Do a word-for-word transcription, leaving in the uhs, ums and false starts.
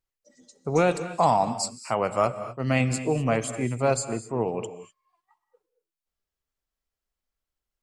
The word "aunt", however, remains almost universally broad.